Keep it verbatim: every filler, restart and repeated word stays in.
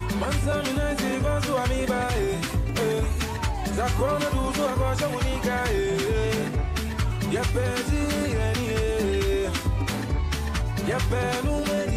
Mansa mina si bazu amiba eh. Zakona duzu akosha unika eh. Ya pezi eni eh. Ya penu